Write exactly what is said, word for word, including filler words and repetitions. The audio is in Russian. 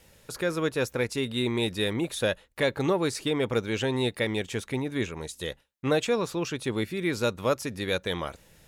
Рассказывать о стратегии медиамикса как новой схеме продвижения коммерческой недвижимости. Начало слушайте в эфире за двадцать девятое марта.